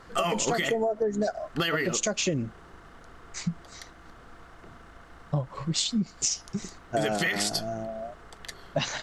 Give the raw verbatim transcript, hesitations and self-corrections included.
The oh, construction okay. workers now. There we construction. go. Oh, shit. Is it fixed? Uh,